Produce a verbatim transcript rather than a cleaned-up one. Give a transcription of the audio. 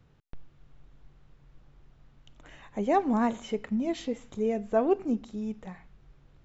а я мальчик мне шесть лет зовут никита